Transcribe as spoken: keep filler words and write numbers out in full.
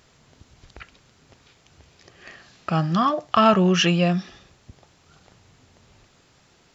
канал оружие